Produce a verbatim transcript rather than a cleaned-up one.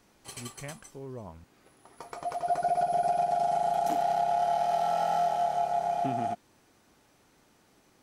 You can't go wrong.